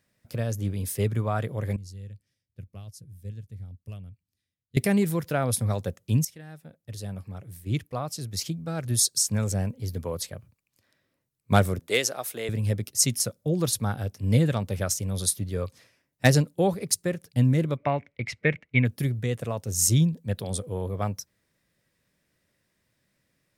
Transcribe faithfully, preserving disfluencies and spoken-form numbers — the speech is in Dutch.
reis die we in februari organiseren, ter plaatse verder te gaan plannen. Je kan hiervoor trouwens nog altijd inschrijven. Er zijn nog maar vier plaatsjes beschikbaar, dus snel zijn is de boodschap. Maar voor deze aflevering heb ik Sietse Oldersma uit Nederland te gast in onze studio. Hij is een oogexpert en meer bepaald expert in het terug beter laten zien met onze ogen. Want